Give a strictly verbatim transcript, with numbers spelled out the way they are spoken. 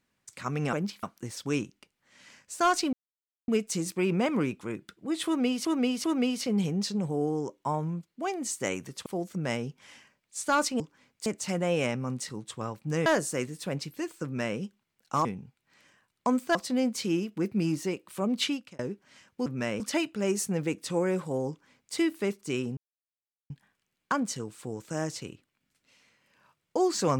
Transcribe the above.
coming up this week, starting with Tisbury Memory Group, which will meet will meet will meet in Hinton Hall on Wednesday, the fourth of May, starting at ten a.m. until twelve noon. Thursday, the twenty-fifth of May, afternoon. On Thursday, afternoon tea with music from Chico will May take place in the Victoria Hall, two fifteen until four thirty. Also on